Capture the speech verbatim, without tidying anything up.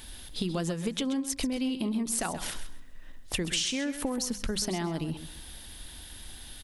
He was a vigilance committee in himself, through sheer force of personality.